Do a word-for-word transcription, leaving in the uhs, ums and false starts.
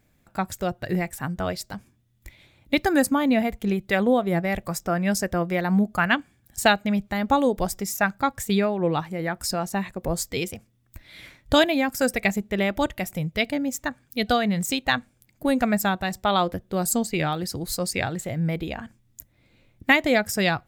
kaksituhattayhdeksäntoista. Nyt on myös mainio hetki liittyä Luovia-verkostoon, jos et ole vielä mukana. Saat nimittäin paluupostissa kaksi joululahjajaksoa sähköpostiisi. Toinen jaksoista käsittelee podcastin tekemistä ja toinen sitä, kuinka me saataisiin palautettua sosiaalisuus sosiaaliseen mediaan. Näitä jaksoja